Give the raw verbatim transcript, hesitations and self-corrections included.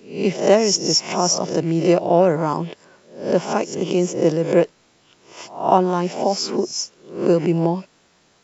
if there is distrust of the media all around, the fight against deliberate online falsehoods will be more